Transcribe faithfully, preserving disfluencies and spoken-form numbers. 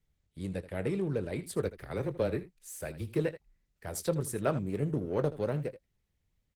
இந்த கடையில உள்ள லைட்ஸோட கலரை பாரு, சகிக்கல. கஸ்டமர்ஸ் எல்லாம் மிரண்டு ஓட போறாங்க.